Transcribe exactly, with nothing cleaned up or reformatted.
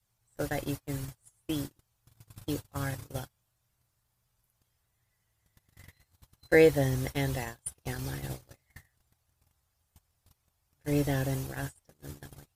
so that you can see you are loved. Breathe in and ask, am I aware? Breathe out and rest in the knowing.